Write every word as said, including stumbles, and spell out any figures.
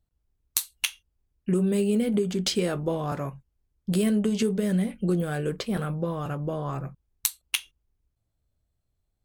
Lumegine ducu tye aboro gin ducu bene gunywalo lutino aboro aboro.